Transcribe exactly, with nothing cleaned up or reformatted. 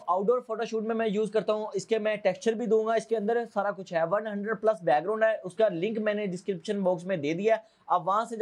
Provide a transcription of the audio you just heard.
Outdoor photoshoot में मैं use करता हूँ। इसके मैं टेक्सचर भी दूंगा, इसके अंदर सारा कुछ है। वन हंड्रेड प्लस बैकग्राउंड है, उसका लिंक मैंने डिस्क्रिप्शन बॉक्स में दे दिया, आप वहां से